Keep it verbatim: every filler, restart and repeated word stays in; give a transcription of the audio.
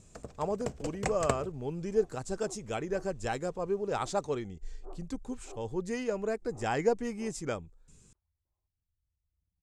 আমাদের পরিবার মন্দিরের কাছাকাছি গাড়ি রাখার জায়গা পাবে বলে আশা করেনি, কিন্তু খুব সহজেই আমরা একটা জায়গা পেয়ে গিয়েছিলাম।